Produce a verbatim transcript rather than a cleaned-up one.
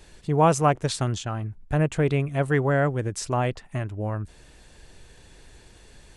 He was like the sunshine, penetrating everywhere with its light and warmth.